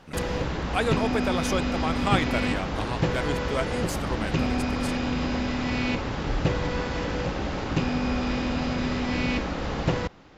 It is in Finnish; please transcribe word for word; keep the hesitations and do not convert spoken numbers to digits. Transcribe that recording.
Aion opetella soittamaan haitaria Aha. ja ryhtyä instrumentalistiksi.